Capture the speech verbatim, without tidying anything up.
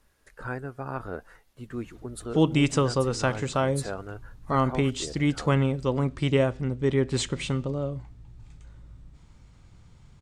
Keine Ware, die durch unsere Full details of this exercise are on page three twenty of the link P D F in the video description below.